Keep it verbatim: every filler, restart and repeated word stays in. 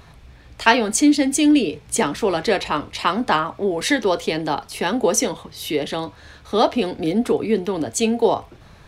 他用亲身经历讲述了这场长达五十多天的全国性学生和平民主运动的经过。